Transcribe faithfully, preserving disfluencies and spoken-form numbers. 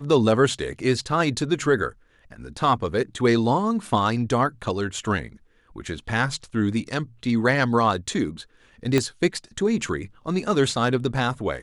The lever stick is tied to the trigger, and the top of it to a long, fine, dark-colored string, which is passed through the empty ramrod tubes and is fixed to a tree on the other side of the pathway.